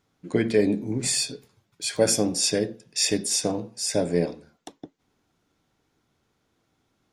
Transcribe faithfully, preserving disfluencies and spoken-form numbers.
Cottenhousse, soixante-sept, sept cents Saverne